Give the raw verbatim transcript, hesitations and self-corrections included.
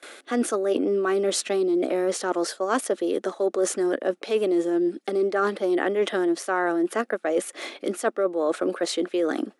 hence a latent minor strain in Aristotle's philosophy, the hopeless note of paganism, and in Dante an undertone of sorrow and sacrifice inseparable from Christian feeling.